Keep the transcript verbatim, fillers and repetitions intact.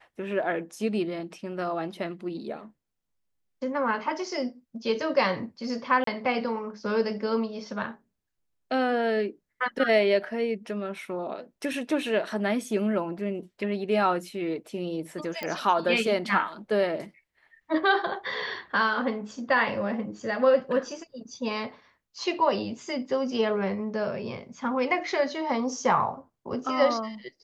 就是耳机里面听的完全不一样。真的吗？它就是节奏感，就是它能带动所有的歌迷，是吧？呃，对，也可以这么说，就是就是很难形容，就是就是一定要去听一次，就亲自是好的去体验一下。现场，对。啊，很期待，我很期待。我我其实以前去过一次周杰伦的演唱会，那个时候就很小，我记得是哦，